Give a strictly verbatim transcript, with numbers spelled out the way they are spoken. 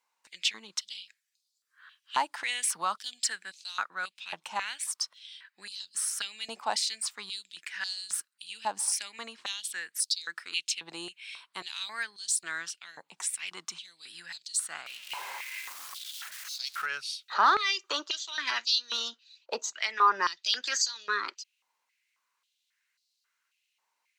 and journey today. Hi, Chris. Welcome to the Thought Row podcast. We have so many questions for you because you have so many facets to your creativity, and our listeners are excited to hear what you have to say. Hi, Chris. Hi. Thank you for having me. It's an honor. Thank you so much.